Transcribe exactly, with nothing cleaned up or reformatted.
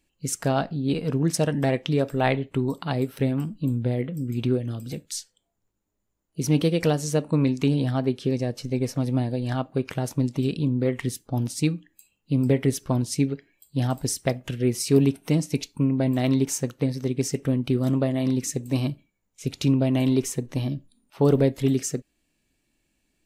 इसका ये rules are directly applied to I frame embed video and objects. इसमें क्या क्या क्लासेस आपको मिलती है यहाँ देखिएगा, जहाँ अच्छी तरीके समझ में आएगा। यहाँ आपको एक क्लास मिलती है एम्बेड रिस्पॉन्सिव। एम्बेड रिस्पॉन्सिव यहाँ पे एस्पेक्ट रेशियो लिखते हैं, सिक्सटीन बाई नाइन लिख सकते हैं, उसी तरीके से ट्वेंटी वन बाई नाइन लिख सकते हैं, सिक्सटीन बाई नाइन लिख सकते हैं, फोर बाई थ्री लिख सकते हैं।